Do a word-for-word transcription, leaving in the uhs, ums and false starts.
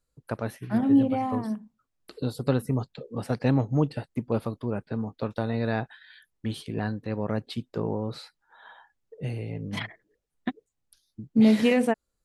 capaz si Ah, empiezan por todos. mira. Nosotros decimos, to- o sea, tenemos muchos tipos de facturas. Tenemos torta negra, vigilante, borrachitos. em, No quiero saber.